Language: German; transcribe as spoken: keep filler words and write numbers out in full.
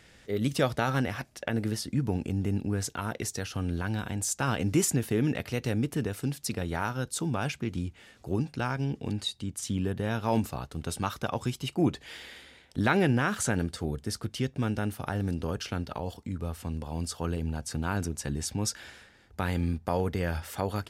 Liegt ja auch daran, er hat eine gewisse Übung. In den U S A ist er schon lange ein Star. In Disney-Filmen erklärt er Mitte der fünfziger Jahre zum Beispiel die Grundlagen und die Ziele der Raumfahrt. Und das macht er auch richtig gut. Lange nach seinem Tod diskutiert man dann vor allem in Deutschland auch über von Brauns Rolle im Nationalsozialismus. Beim Bau der V-Rakete